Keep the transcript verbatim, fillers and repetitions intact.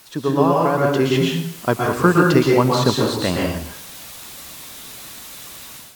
To the law of gravitation, I prefer to take one simple stand.